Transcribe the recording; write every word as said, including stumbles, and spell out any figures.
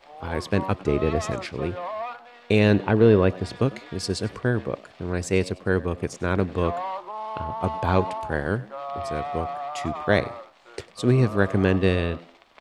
Uh, it's been updated essentially. And I really like this book. This is a prayer book. And when I say it's a prayer book, it's not a book uh, about prayer. It's a book to pray. So we have recommended